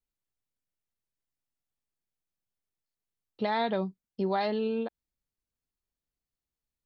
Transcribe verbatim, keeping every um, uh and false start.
Claro, igual